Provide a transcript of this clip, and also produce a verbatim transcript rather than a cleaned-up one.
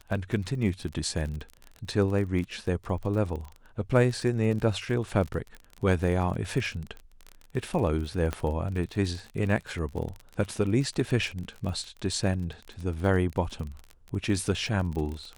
and continue to descend until they reach their proper level, a place in the industrial fabric where they are efficient. It follows, therefore, and it is inexorable, that the least efficient must descend to the very bottom, which is the shambles